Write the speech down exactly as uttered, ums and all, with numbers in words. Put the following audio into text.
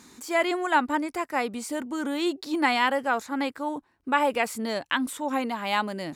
रांखान्थियारि मुलाम्फानि थाखाय बिसोर बोरै गिनाय आरो गावस्रानायखौ बाहायगासिनो आं सहायनो हाया मोनो!